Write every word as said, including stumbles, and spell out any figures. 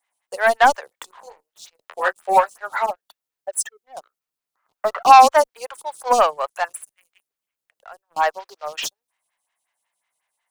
there another to whom she had poured forth her heart as to him, and all that beautiful flow of fascinating and unrivaled emotion?